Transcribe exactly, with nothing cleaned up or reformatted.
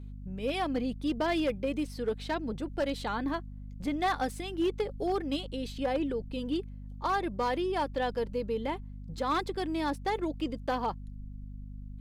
में अमरीकी ब्हाई अड्डे दी सुरक्षा मूजब परेशान हा, जि'न्नै असें गी ते होरनें एशियाई लोकें गी हर बारी यात्रा करदे बेल्लै जांच करने आस्तै रोकी दित्ता हा।